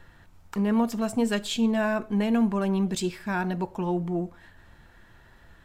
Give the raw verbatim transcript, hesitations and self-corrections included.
Nemoc vlastně začíná nejenom bolením břicha nebo kloubu,